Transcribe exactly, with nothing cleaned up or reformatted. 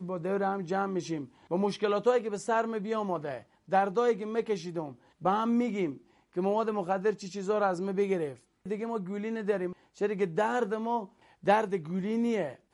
با دور هم جمع میشیم با مشکلاتایی که به سر بیامده، دردایی که میکشیدم، با هم میگیم که مواد مخدر چی چیزا رو از ما بگرفت. دیگه ما گولی نداریم، چرا که درد ما درد گولی نیه.